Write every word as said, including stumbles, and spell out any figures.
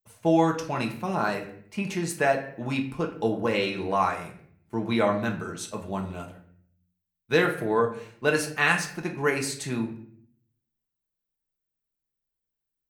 four twenty-five teaches that we put away lying, for we are members of one another. Therefore, let us ask for the grace to